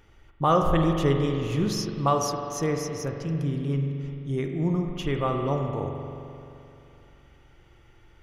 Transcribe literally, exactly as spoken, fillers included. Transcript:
Malfeliĉe li ĵus malsukcesis atingi lin je unu ĉeval-longo.